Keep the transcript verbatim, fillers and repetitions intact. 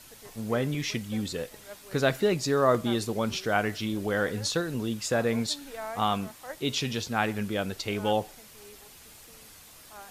when you should use it. Because I feel like zero R B is the one strategy where in certain league settings, um, it should just not even be on the table.